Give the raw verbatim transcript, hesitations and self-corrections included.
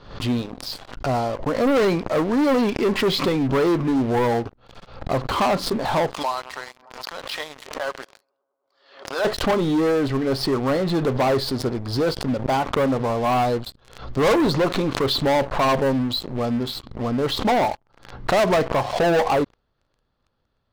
genes. Uh, we're entering a really interesting, brave new world of constant health monitoring that's going to change everything. For the next twenty years, we're going to see a range of devices that exist in the background of our lives. They're always looking for small problems when, this, when they're small. Kind of like the whole idea